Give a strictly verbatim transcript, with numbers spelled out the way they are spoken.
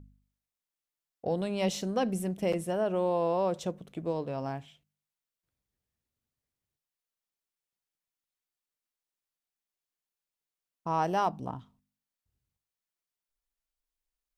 Onun yaşında bizim teyzeler o çaput gibi oluyorlar. Hale abla.